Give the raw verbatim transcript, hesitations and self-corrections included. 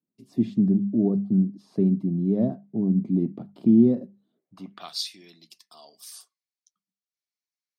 zwischen den Orten Saint-Imier und Le Paquet. Die Passhöhe liegt auf.